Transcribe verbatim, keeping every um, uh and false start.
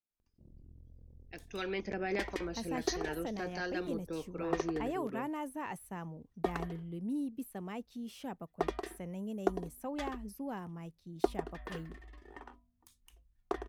Actualment treballa com a Hasashen selecionador masana ya estatal da bayyana cewa motocross a yau enduro. rana za a samu da lullumi bisa maki sha bakwai sannan yanayin ya sauya zuwa maki sha bakwai.